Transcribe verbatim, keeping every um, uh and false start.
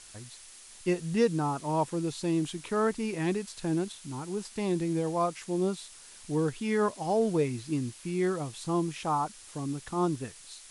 It did not offer the same security, and its tenants, notwithstanding their watchfulness, were here always in fear of some shot from the convicts.